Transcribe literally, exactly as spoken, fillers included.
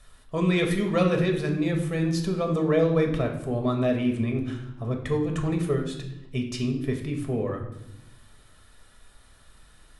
Only a few relatives and near friends stood on the railway platform on that evening of October twenty-first, eighteen fifty-four.